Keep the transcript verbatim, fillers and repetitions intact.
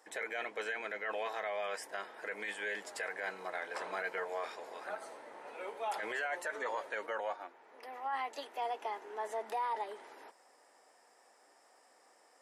چرګانو په ځای مې ګډ غوښه راواغسته. رمیز ویل چې چرګان مه راغله زما د ګډ غوښه وخوره. رمیز هغه چرګ دی خوښ دی او ګډ غوښه ګډ غوښه ټیک دی لکه مزهداره وي.